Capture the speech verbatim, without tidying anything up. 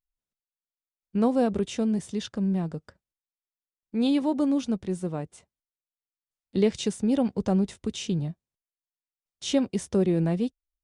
Новый обрученный слишком мягок. Не его бы нужно призывать. Легче с миром утонуть в пучине, чем историю навеки